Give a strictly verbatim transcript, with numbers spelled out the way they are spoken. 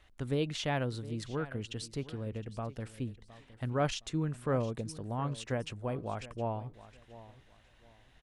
The vague shadows of these workers gesticulated about their feet and rushed to and fro against a long stretch of whitewashed wall.